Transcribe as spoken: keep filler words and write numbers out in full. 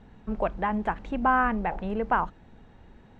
กดดันจากที่บ้านแบบนี้หรือเปล่า